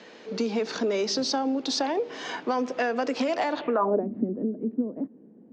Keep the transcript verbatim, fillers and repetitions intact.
die heeft genezen zou moeten zijn. Want uh, wat ik heel erg belangrijk vind, en ik wil echt